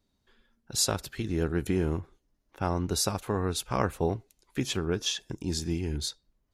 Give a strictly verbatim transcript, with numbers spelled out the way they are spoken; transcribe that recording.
A Softopedia review found the software was powerful, feature-rich, and easy to use.